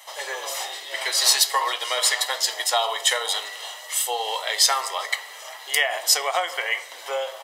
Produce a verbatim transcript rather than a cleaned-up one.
It is. Because this is probably the most expensive guitar we've chosen for a Sounds Like. Yeah, so we're hoping that